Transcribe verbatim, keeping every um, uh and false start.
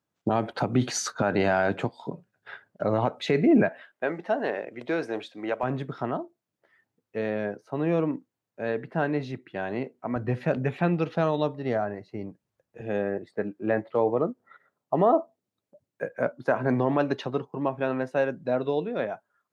Abi tabii ki sıkar ya. Çok rahat bir şey değil de. Ben bir tane video izlemiştim. Yabancı bir kanal. Ee, sanıyorum e, bir tane Jeep yani. Ama Def- Defender falan olabilir yani şeyin e, işte Land Rover'ın. Ama e, e, mesela hani normalde çadır kurma falan vesaire derdi oluyor ya.